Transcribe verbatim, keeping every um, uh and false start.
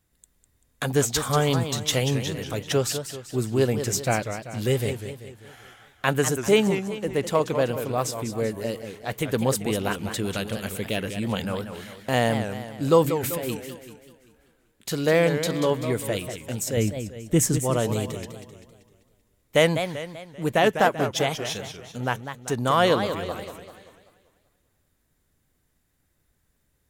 And there's time to change it if I just was willing to start living. And there's a thing they talk about in philosophy where uh, I think there must be a Latin to it. I don't. I forget it. You might know it. Um, love your faith. To learn to love your faith and say, this is what I needed. Then, without that rejection and that denial of your life,